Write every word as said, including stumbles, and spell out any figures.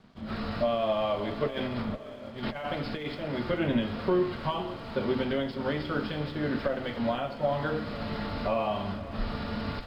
Uh, we put in a new capping station. We put in an improved pump that we've been doing some research into to try to make them last longer. Um,